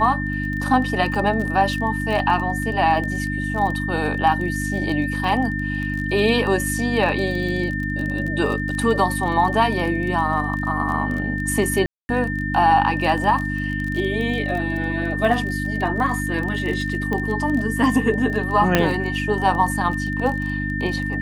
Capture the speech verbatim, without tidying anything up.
Trump, il a quand même vachement fait avancer la discussion entre la Russie et l'Ukraine. Et aussi, il, de, tôt dans son mandat, il y a eu un, un cessez-le-feu à, à Gaza. Et euh, voilà, je me suis dit, bah mince, moi j'étais trop contente de ça, de, de, de voir oui. que les choses avançaient un petit peu. Et j'ai fait,